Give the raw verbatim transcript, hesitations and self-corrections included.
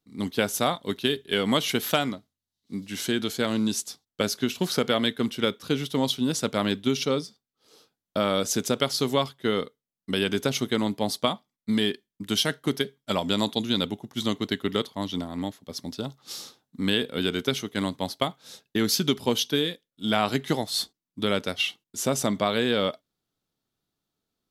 Donc, il y a ça, ok. Et euh, moi, je suis fan du fait de faire une liste. Parce que je trouve que ça permet, comme tu l'as très justement souligné, ça permet deux choses. Euh, c'est de s'apercevoir que bah, y a des tâches auxquelles on ne pense pas, mais de chaque côté. Alors, bien entendu, il y en a beaucoup plus d'un côté que de l'autre, hein, généralement, il ne faut pas se mentir. Mais il euh, y a des tâches auxquelles on ne pense pas. Et aussi de projeter la récurrence de la tâche. Ça, ça me paraît... Euh,